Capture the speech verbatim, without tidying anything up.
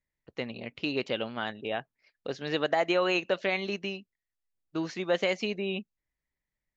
पता नहीं है, ठीक है चलो मान लिया। उसमें से बता दिया होगा, एक तो फ्रेंडली थी, दूसरी बस ऐसी थी।